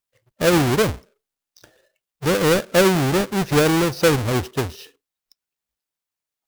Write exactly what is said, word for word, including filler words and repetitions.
Aure. Det er aure i fjellet senhøstes.